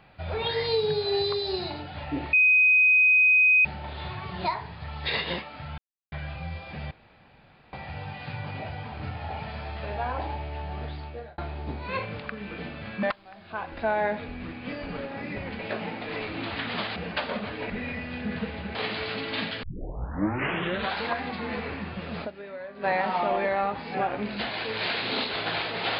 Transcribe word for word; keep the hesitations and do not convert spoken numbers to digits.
Hot car. Said we were in there, so we were all sweating.